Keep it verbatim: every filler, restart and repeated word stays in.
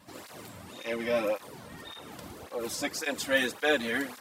And we got a, a six inch raised bed here.